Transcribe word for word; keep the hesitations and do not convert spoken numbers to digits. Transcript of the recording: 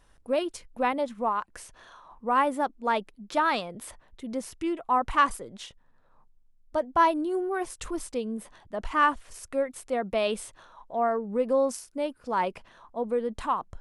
Great granite rocks rise up like giants to dispute our passage. But by numerous twistings the path skirts their base or wriggles snake-like over the top.